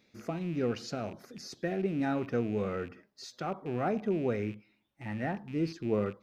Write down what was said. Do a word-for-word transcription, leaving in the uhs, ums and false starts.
find yourself spelling out a word, stop right away and add this word